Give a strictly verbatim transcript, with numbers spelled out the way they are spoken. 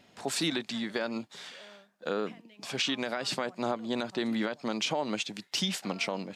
Profile, die werden äh, verschiedene Reichweiten haben, je nachdem, wie weit man schauen möchte, wie tief man schauen möchte.